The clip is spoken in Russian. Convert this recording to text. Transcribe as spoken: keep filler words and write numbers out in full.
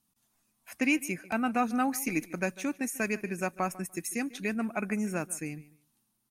В-третьих, она должна усилить подотчетность Совета Безопасности всем членам Организации.